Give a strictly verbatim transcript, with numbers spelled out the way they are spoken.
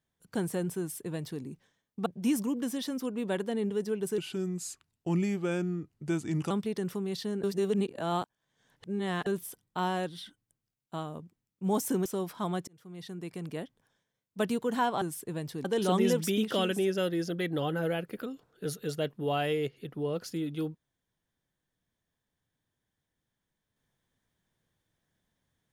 consensus eventually. But these group decisions would be better than individual decisions only when there's incomplete information. They will need, uh, are uh, more similar of how much information they can get. But you could have others eventually. The so these bee species, colonies are reasonably non-hierarchical? Is is that why it works? You, you